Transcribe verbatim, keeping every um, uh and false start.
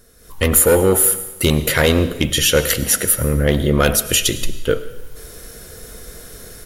Ein Vorwurf, den kein britischer Kriegsgefangener jemals bestätigte.